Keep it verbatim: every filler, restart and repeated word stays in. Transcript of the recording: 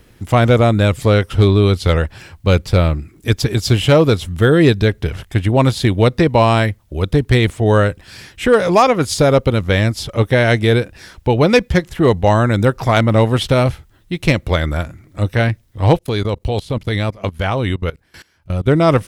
Find it on Netflix, Hulu, et cetera. But um, it's it's a show that's very addictive because you want to see what they buy, what they pay for it. Sure, a lot of it's set up in advance. Okay, I get it. But when they pick through a barn and they're climbing over stuff, you can't plan that. Okay, hopefully they'll pull something out of value, but uh, they're not a,